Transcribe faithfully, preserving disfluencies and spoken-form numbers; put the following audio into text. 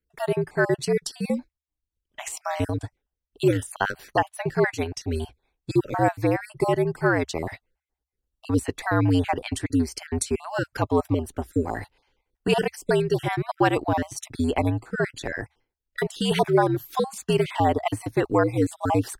good encourager to you? I smiled. Yes, love, that's encouraging to me. You are a very good encourager. It was a term we had introduced him to a couple of months before. We had explained to him what it was to be an encourager, and he had run full speed ahead as if it were his life's